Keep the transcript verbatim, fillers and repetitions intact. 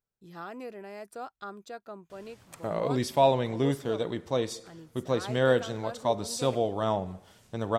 Uh, at least following Luther, that we place we place marriage in what's called the civil realm. In the